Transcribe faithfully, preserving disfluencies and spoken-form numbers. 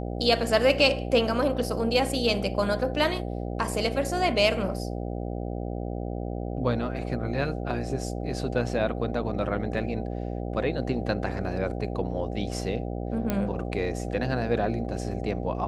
Y a pesar de que tengamos incluso un día siguiente con otros planes, haz el esfuerzo de vernos. Bueno, es que en realidad a veces eso te hace dar cuenta cuando realmente alguien por ahí no tiene tantas ganas de verte como dice, uh-huh. porque si tenés ganas de ver a alguien te haces el tiempo.